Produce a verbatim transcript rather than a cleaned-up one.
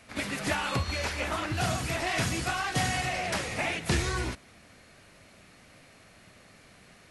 जाओगे कि हम लोग हैं दीवाने।